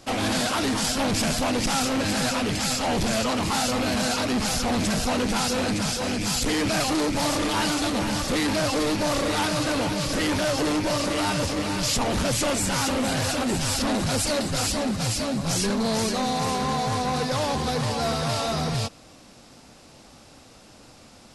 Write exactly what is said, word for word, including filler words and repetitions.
Ali, ponte fuori carne, Ali, ponte non carne, Ali, ponte fuori carne, vive un borrano, vive un borrano, vive un borrano, son Jesús carne, Ali, son Jesús, Aleluya, ya